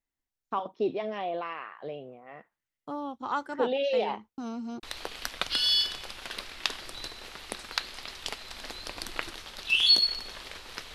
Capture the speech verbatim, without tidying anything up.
เขาคิดยังไงล่ะอะไรอย่างเงี้ยโอ้เพราะอ้อก็คือแบบลี่ไปอ่ะอือฮึ